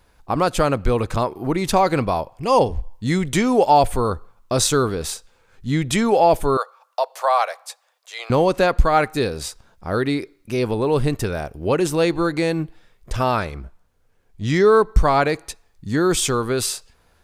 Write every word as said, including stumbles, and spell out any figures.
I'm not trying to build a comp. What are you talking about? No, you do offer a service. You do offer a product. Do you know what that product is? I already gave a little hint to that. What is labor again? Time. Your product, your service